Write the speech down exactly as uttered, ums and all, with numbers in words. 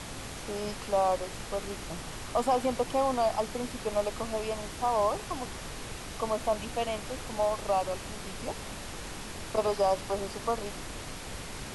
Sí, claro, es súper rico. O sea, siento que uno al principio no le coge bien el sabor, como, como están diferentes, como raro al principio, pero ya después es súper rico.